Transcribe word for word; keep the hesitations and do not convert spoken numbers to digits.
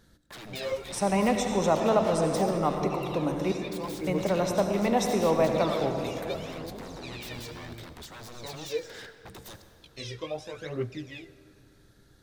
Serà inexcusable la presència d'un òptic optometrista mentre l'establiment estigui obert al públic. Et j'ai commencé à faire le P D